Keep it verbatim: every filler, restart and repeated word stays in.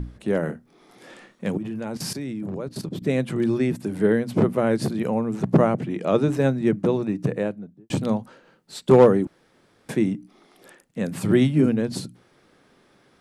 backyard. And we do not see what substantial relief the variance provides to the owner of the property other than the ability to add an additional story feet and three units